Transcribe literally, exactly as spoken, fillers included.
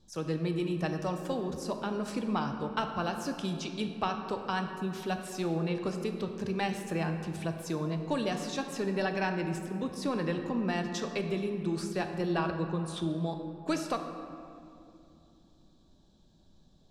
del Made in Italy Adolfo Urso hanno firmato a Palazzo Chigi il patto anti-inflazione, il cosiddetto trimestre anti-inflazione, con le associazioni della grande distribuzione, del commercio e dell'industria del largo consumo. Questo